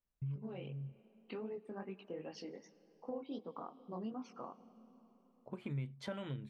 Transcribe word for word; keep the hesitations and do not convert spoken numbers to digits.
すごい行列ができてるらしいです。コーヒーとか飲みますか？コーヒーめっちゃ飲むん